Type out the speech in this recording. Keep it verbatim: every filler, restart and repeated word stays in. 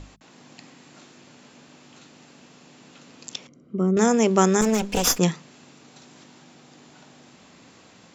бананы бананы песня